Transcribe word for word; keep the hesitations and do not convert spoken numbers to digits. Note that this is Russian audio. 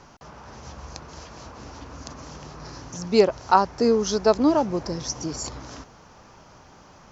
сбер а ты уже давно работаешь здесь